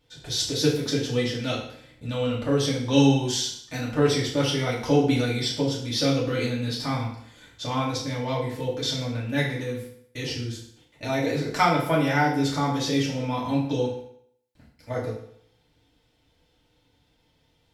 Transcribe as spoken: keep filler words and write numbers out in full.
specific situation up. You know, when a person goes, and a person, especially like Kobe, like you're supposed to be celebrating in this time. So I understand why we focusing on the negative issues. And like it's kind of funny. I had this conversation with my uncle, like a